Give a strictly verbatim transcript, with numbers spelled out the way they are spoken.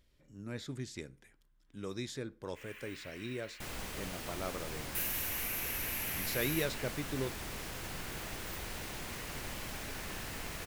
No es suficiente. Lo dice el profeta Isaías en la palabra de Dios. Isaías capítulo